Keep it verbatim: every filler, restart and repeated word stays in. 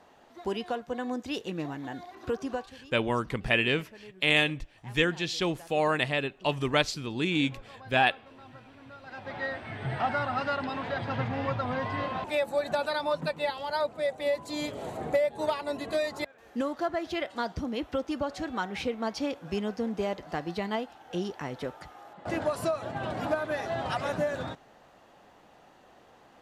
that weren't competitive, and they're just so far and ahead of the rest of the league that নৌকাবাইচের মাধ্যমে প্রতি বছর মানুষের মাঝে বিনোদন দেওয়ার দাবি জানায় এই আয়োজক।